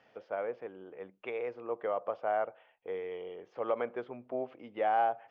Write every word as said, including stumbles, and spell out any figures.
¿sabes? El el qué es lo que va a pasar, eh, solamente es un puff y ya